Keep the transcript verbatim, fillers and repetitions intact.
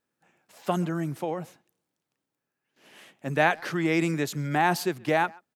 thundering forth. And that creating this massive gap